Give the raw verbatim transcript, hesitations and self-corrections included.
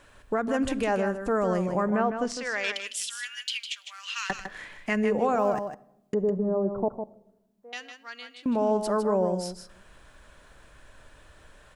Rub them together thoroughly, or melt the cerate and stir in the tincture while hot, and the oil it is nearly cold. Then run into molds or rolls.